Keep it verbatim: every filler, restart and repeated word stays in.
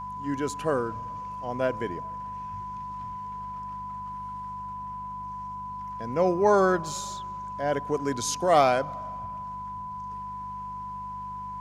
you just heard on that video. And no words adequately describe